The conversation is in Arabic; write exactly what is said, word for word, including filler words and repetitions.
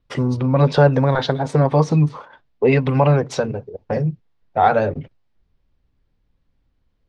بالمره نشغل دماغنا عشان نحس انها فاصل، وايه بالمره نتسلى كده، فاهم؟ تعالى.